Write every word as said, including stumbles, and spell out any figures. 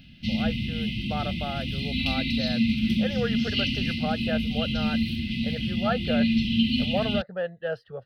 So iTunes, Spotify, Google Podcasts, anywhere you pretty much get your podcasts and whatnot. And if you like us and want to recommend us to a